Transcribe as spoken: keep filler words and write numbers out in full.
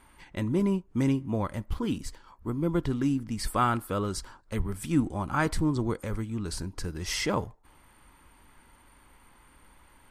and many, many more. And please remember to leave these fine fellas a review on iTunes or wherever you listen to this show.